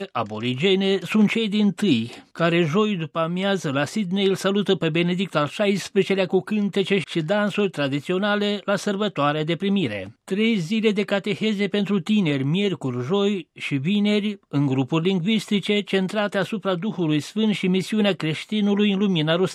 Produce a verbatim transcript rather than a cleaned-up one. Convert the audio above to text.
Aborigene sunt cei dintâi, care joi după amiază la Sydney îl salută pe Benedict al șaisprezecelea cu cântece și dansuri tradiționale la sărbătoarea de primire. Trei zile de cateheze pentru tineri, miercuri, joi și vineri, în grupuri lingvistice centrate asupra Duhului Sfânt și misiunea creștinului în lumina